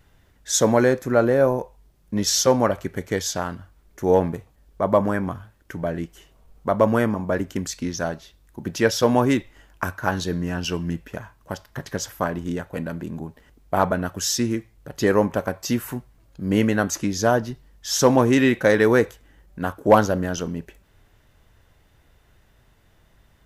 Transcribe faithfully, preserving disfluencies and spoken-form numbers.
Somo letu la leo ni somo la kipekee sana. Tuombe. Baba mwema, tubariki. Baba mwema, mbariki msikilizaji. Kupitia somo hili akaanze mianzo mipya katika safari hii ya kwenda mbinguni. Baba, nakusihi patie Roho Mtakatifu mimi na msikilizaji, somo hili likaeleweke na kuanza mianzo mipya.